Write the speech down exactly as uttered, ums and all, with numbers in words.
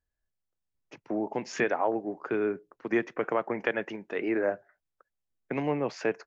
tipo, acontecer algo que, que podia tipo, acabar com a internet inteira. Eu não me lembro certo